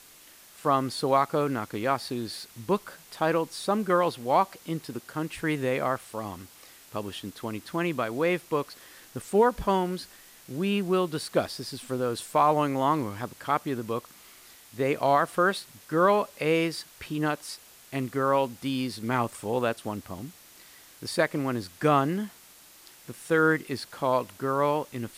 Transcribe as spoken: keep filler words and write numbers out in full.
from Sawako Nakayasu's book titled Some Girls Walk into the Country They Are From, published in twenty twenty by Wave Books. The four poems we will discuss, this is for those following along who have a copy of the book. They are, first, Girl A's Peanuts and Girl D's Mouthful. That's one poem. The second one is Gun. The third is called Girl in a